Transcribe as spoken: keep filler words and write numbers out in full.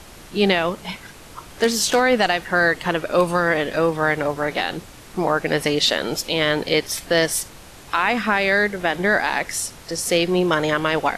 you know, there's a story that I've heard kind of over and over and over again from organizations, and it's this: I hired vendor X to save me money on my wi-